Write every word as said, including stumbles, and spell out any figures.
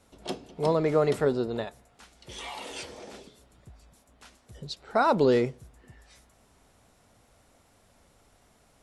Won't let me go any further than that. It's probably